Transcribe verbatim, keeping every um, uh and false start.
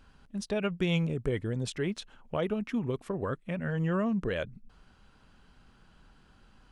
Instead of being a beggar in the streets, why don't you look for work and earn your own bread?